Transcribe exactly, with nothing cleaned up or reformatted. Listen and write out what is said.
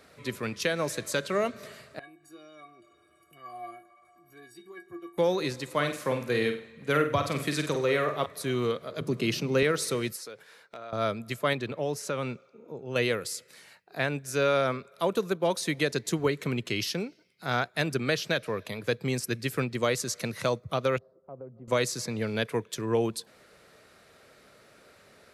different channels, et cetera. And um, uh, the Z-Wave protocol is defined from the very bottom physical layer up to application layer, so it's uh, defined in all seven layers. And um, out of the box, you get a two-way communication uh, and the mesh networking. That means that different devices can help other other devices in your network to route